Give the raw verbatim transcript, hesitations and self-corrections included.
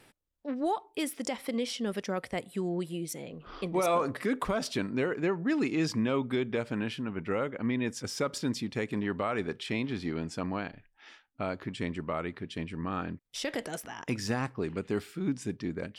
What is the definition of a drug that you're using in this Well, book? Good question. There there really is no good definition of a drug. I mean, it's a substance you take into your body that changes you in some way. Uh, could change your body, could change your mind. Sugar does that. Exactly. But there are foods that do that.